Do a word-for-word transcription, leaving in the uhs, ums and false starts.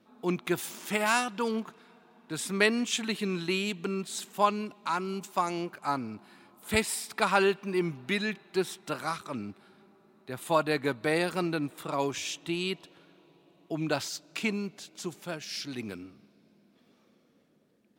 und Gefährdung des menschlichen Lebens von Anfang an, festgehalten im Bild des Drachen, der vor der gebärenden Frau steht, um das Kind zu verschlingen.